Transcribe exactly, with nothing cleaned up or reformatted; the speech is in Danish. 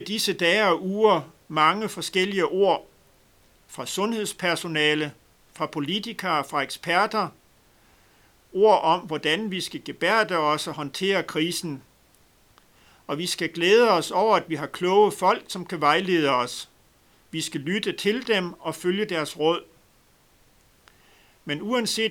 disse dage og uger mange forskellige ord fra sundhedspersonale, fra politikere, fra eksperter, ord om, hvordan vi skal gebærde os og håndtere krisen. Og vi skal glæde os over, at vi har kloge folk, som kan vejlede os. Vi skal lytte til dem og følge deres råd. Men uanset